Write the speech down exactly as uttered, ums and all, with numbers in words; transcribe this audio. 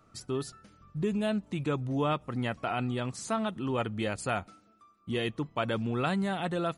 Kristus dengan tiga buah pernyataan yang sangat luar biasa, yaitu pada mulanya adalah